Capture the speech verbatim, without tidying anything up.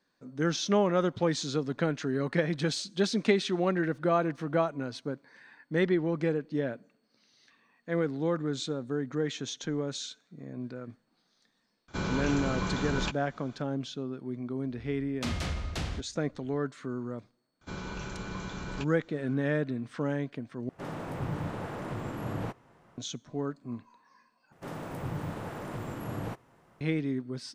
There's snow in other places of the country, okay? Just, just in case you wondered if God had forgotten us, but maybe we'll get it yet. Anyway, the Lord was uh, very gracious to us, and, uh, and then uh, to get us back on time so that we can go into Haiti, and just thank the Lord for uh, Rick and Ed and Frank and for support and Haiti with